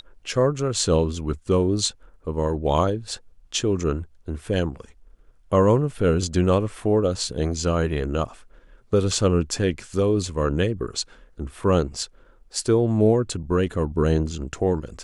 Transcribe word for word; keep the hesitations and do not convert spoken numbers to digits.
charge ourselves with those of our wives, children, and family. Our own affairs do not afford us anxiety enough. Let us undertake those of our neighbors and friends, still more to break our brains in torment.